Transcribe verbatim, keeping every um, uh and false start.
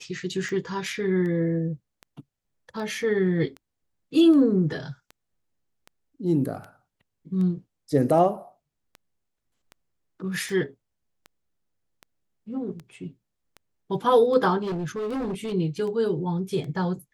提示就是它是它是硬的。硬的，嗯，剪刀、不是用具。我怕误导你，你说用具，你就会往剪刀